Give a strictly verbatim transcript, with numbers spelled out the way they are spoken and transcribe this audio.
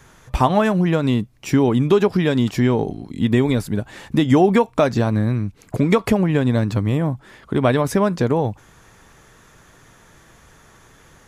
방어형 훈련이 주요, 인도적 훈련이 주요 이 내용이었습니다. 근데 요격까지 하는 공격형 훈련이라는 점이에요. 그리고 마지막 세 번째로